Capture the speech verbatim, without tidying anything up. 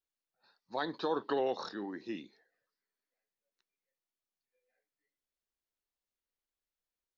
Faint o'r gloch yw hi?